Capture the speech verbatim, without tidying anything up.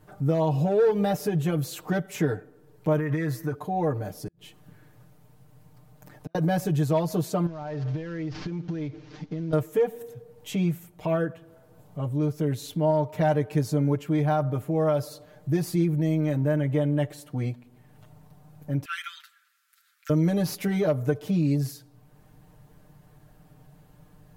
the whole message of Scripture, but it is the core message. That message is also summarized very simply in the fifth chief part of Luther's small catechism, which we have before us this evening and then again next week, entitled The Ministry of the Keys